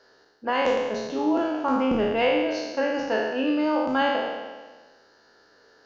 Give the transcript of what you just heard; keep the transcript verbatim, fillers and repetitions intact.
Nei it ferstjoeren fan dyn gegevens krijst er e-mail mei.